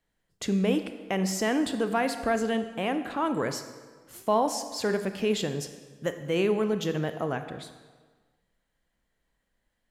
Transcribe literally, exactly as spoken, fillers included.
to make and send to the Vice President and Congress false certifications that they were legitimate electors.